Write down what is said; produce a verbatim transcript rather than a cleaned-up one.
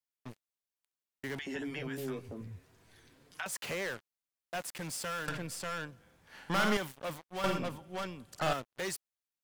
You're going to be hitting me with them. That's care. That's concern. Concern. Remind me of, of one of one uh, baseball